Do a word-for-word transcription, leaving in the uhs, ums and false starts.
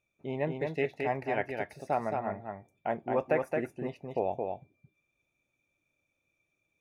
Ihnen besteht kein direkter Zusammenhang. Ein Urtext liegt nicht vor.